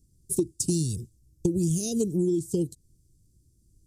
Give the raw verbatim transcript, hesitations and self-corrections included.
team, but we haven't really focused